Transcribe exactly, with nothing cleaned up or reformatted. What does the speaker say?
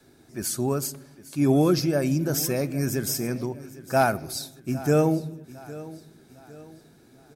pessoas que hoje ainda seguem exercendo cargos. Então,